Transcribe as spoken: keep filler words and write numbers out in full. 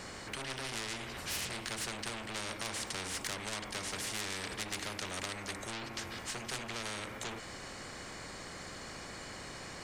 Turile ei, fiindcă se întâmplă astăzi ca moartea să fie ridicată la rang de cult, se întâmplă cu